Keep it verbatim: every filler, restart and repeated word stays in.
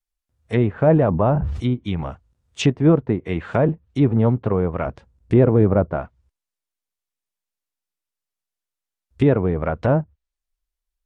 Эйхаль Аба и Има. Четвертый Эйхаль, и в нем трое врат. Первые врата. Первые врата